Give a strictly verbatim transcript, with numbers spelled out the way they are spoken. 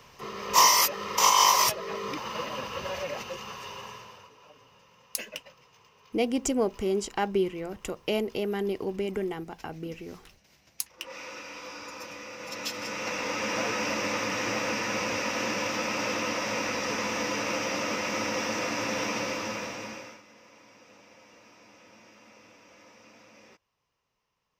Negitimo penj abiriyo to en ema ne obedo namba abiriyo.